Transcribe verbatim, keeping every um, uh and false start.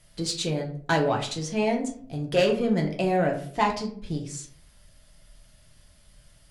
his chin. I washed his hands and gave him an air of fatted peace.